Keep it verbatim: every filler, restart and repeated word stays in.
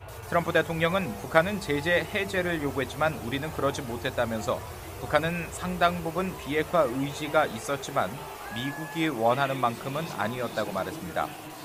트럼프 대통령은 북한은 제재 해제를 요구했지만 우리는 그러지 못했다면서 북한은 상당 부분 비핵화 의지가 있었지만 미국이 원하는 만큼은 아니었다고 말했습니다.